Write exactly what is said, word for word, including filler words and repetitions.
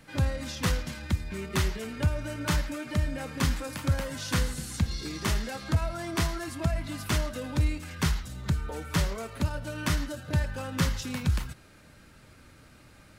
patient. He didn't know the night would end up in frustration. He'd end up blowing all his wages for the week, all for a cuddle and a peck on the cheek.